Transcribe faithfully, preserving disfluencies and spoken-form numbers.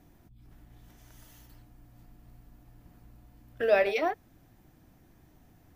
¿Lo harías?